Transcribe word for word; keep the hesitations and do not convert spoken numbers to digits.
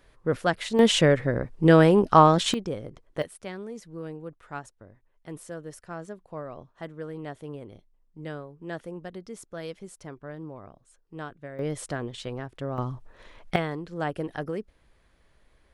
Reflection assured her, knowing all she did, that Stanley's wooing would prosper, and so this cause of quarrel had really nothing in it. No, nothing but a display of his temper and morals, not very astonishing after all, and, like an ugly